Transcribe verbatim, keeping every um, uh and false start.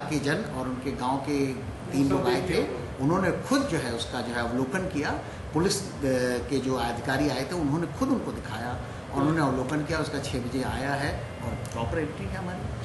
के जन और उनके गांव के तीन लोग आए थे, उन्होंने खुद जो है उसका जो है अवलोकन किया। पुलिस के जो अधिकारी आए थे उन्होंने खुद उनको दिखाया और उन्होंने अवलोकन किया। उसका छः बजे आया है और प्रॉपर एंट्री है हमारी।